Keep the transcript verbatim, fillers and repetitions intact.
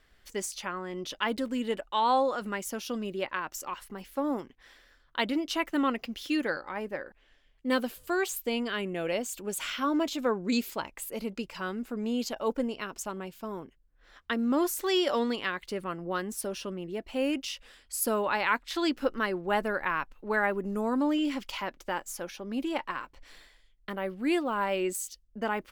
this challenge, I deleted all of my social media apps off my phone. I didn't check them on a computer either. Now, the first thing I noticed was how much of a reflex it had become for me to open the apps on my phone. I'm mostly only active on one social media page, so I actually put my weather app where I would normally have kept that social media app. And I realized that I